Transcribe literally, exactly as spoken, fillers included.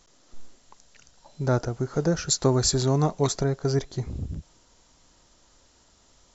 дата выхода шестого сезона острые козырьки